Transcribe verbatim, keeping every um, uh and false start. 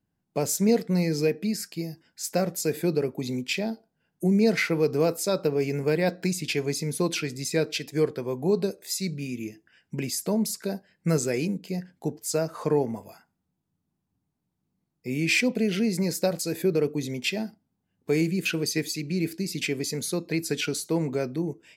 Посмертные записки старца Федора Кузьмича, умершего двадцатого января тысяча восемьсот шестьдесят четвёртого года в Сибири, близ Томска, на заимке купца Хромова. И еще при жизни старца Федора Кузьмича, появившегося в Сибири в тысяча восемьсот тридцать шестом году